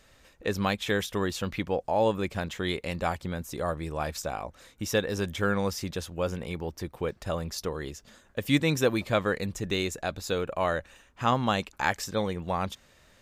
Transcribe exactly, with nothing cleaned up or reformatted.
as Mike shares stories from people all over the country and documents the R V lifestyle. He said as a journalist, he just wasn't able to quit telling stories. A few things that we cover in today's episode are how Mike accidentally launched